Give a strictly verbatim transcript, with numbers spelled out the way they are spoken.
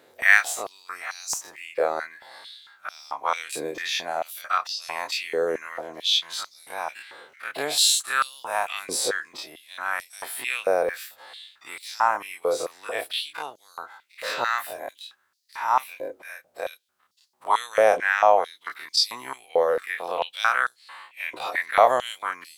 absolutely has to be done. Uh, whether it's an addition of a plant here in northern Michigan or something like that. But there's still that uncertainty, and I, I feel that if the economy was, a li- if people were confident, confident that, that where we're at now would continue or get a little better, and, and government wouldn't be